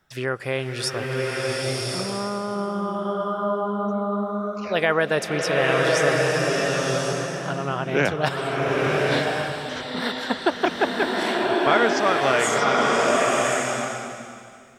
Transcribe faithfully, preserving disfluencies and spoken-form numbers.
If you're okay and you're just like, oh. Like I read that tweet today and I was just like, I don't know how to answer yeah. that. My response, like,